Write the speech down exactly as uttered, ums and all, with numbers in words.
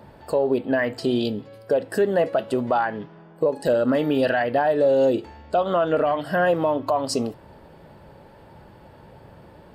โควิด สิบเก้า เกิดขึ้นในปัจจุบันพวกเธอไม่มีรายได้เลยต้องนอนร้องไห้มองกองสิน